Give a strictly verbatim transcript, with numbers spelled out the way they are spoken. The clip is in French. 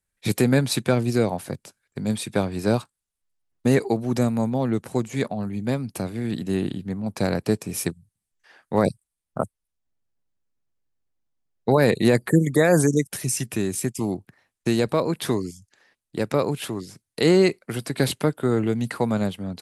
J'étais même superviseur en fait. J'étais même superviseur. Mais au bout d'un moment, le produit en lui-même, t'as vu, il est, il m'est monté à la tête et c'est, ouais. Ah, ouais, il y a que le gaz et l'électricité, c'est tout. Il n'y a pas autre chose. Il n'y a pas autre chose. Et je te cache pas que le micromanagement